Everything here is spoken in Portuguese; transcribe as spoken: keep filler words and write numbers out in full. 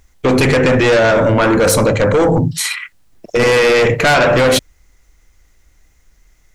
Eu tenho que atender a uma ligação daqui a pouco. É, cara, eu achei